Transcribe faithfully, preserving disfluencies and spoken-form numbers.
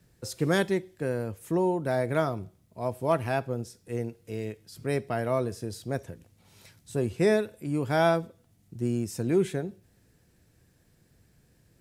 A schematic uh, flow diagram of what happens in a spray pyrolysis method. So, here you have the solution